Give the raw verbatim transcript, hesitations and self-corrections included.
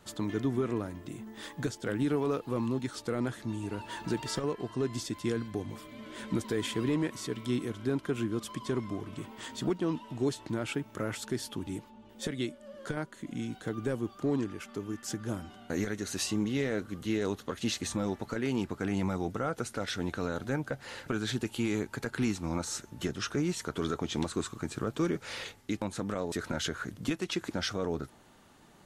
В две тысячи двенадцатом году в Ирландии. Гастролировала во многих странах мира, записала около десяти альбомов. В настоящее время Сергей Эрденко живет в Петербурге. Сегодня он гость нашей пражской студии. Сергей, как и когда вы поняли, что вы цыган? Я родился в семье, где вот практически с моего поколения и поколения моего брата, старшего Николая Эрденко, произошли такие катаклизмы. У нас дедушка есть, который закончил Московскую консерваторию, и он собрал всех наших деточек нашего рода.